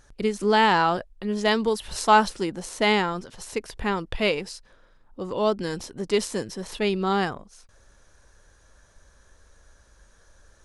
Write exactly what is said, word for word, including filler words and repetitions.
It is loud, and resembles precisely the sound of a six-pound piece of ordnance at the distance of three miles.